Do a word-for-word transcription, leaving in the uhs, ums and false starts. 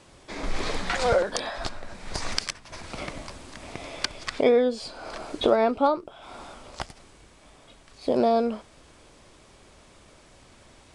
Here's the ram pump. Zoom in.